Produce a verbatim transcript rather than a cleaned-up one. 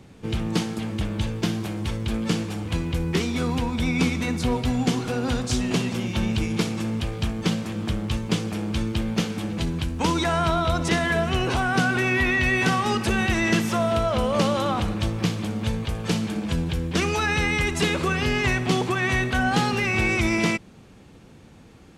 别有一点错误和迟疑，不要借任何理由退缩，因为机会不会等你。